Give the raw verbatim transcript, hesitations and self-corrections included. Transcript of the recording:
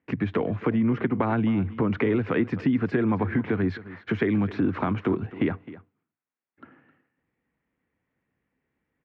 består. Fordi nu skal du bare lige på en skala fra et til ti fortælle mig, hvor hyklerisk Socialdemokratiet fremstod her.